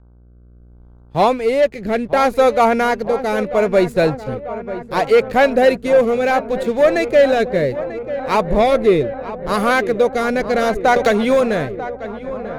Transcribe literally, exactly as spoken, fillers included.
हम एक घंटासँ गहनाक दोकान पर बैसल छी आ एखन धरि केओ हमरा पुछबो नहि कयलक अछि। आब भऽ गेल, अहाँक दोकानक रास्ता कहियो नहि।